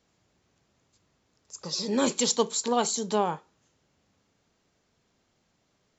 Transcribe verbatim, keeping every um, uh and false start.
скажи насте чтоб шла сюда